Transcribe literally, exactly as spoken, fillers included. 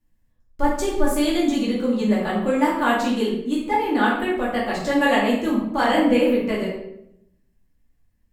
பச்சை பசேலென்று இருக்கும் இந்த கண்கொள்ளா காட்சியில் இத்தனை நாட்கள் பட்ட கஷ்டங்கள் அனைத்தும் பறந்தே விட்டது.